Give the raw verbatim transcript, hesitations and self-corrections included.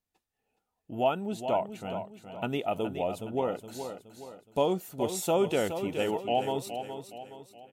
One was doctrine, and the other was works. Both were so dirty they were almost